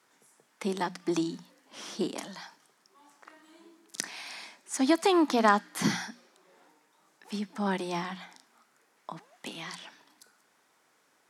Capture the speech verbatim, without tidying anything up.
till att bli hel. Så jag tänker att vi börjar och ber.